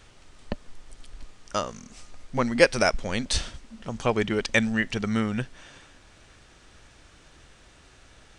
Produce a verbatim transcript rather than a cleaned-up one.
Um, when we get to that point, I'll probably do it en route to the moon.